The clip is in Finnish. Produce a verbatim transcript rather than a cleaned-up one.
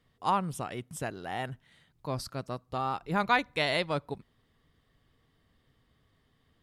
ansa itselleen, koska tota, ihan kaikkea ei voi kun